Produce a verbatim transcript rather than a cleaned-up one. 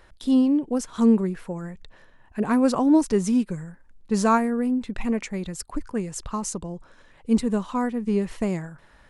Keen was hungry for it, and I was almost as eager, desiring to penetrate as quickly as possible into the heart of the affair,